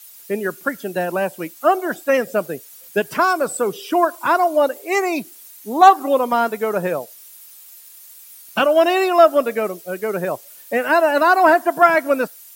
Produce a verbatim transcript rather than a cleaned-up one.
in your preaching, Dad, last week. Understand something. The time is so short, I don't want any loved one of mine to go to hell. I don't want any loved one to go to uh, go to hell. And I, and I don't have to brag when this